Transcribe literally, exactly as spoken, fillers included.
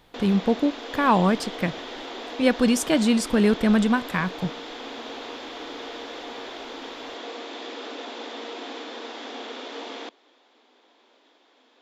e um pouco caótica, e é por isso que a Jill escolheu o tema de macaco.